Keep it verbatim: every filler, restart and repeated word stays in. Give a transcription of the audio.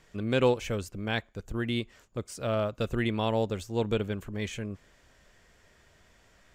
In the middle it shows the mech, the three D looks, uh, the three D model. There's a little bit of information